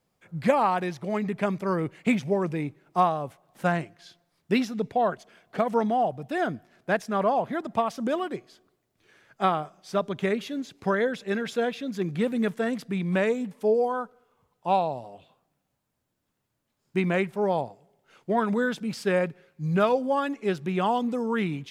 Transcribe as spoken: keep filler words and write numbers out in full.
God is going to come through. He's worthy of thanks. These are the parts. Cover them all. But then, that's not all. Here are the possibilities. Uh, supplications, prayers, intercessions, and giving of thanks be made for all. Be made for all. Warren Wiersbe said, no one is beyond the reach